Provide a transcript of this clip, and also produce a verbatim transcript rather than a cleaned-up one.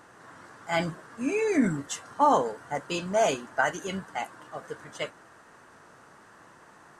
An huge hole had been made by the impact of the projectile.